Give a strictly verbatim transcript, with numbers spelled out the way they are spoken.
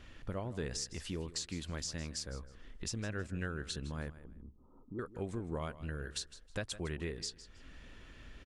But all this, if you'll excuse my saying so, is a matter of nerves in my opinion. You're overwrought nerves. That's what it is.